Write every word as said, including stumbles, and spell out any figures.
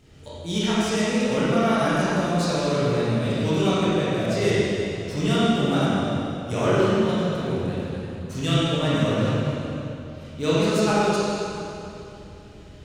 이 학생이 얼마나 안타까운 세월을 보냈냐면 고등학교 때까지 구 년 동안 열한 번 학교를 보냈어요. 구 년 동안 열한 번. 여기서 사고